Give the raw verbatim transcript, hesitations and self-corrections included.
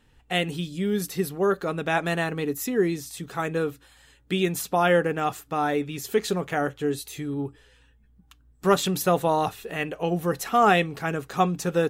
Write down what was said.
And he used his work on the Batman animated series to kind of be inspired enough by these fictional characters to brush himself off and over time kind of come to the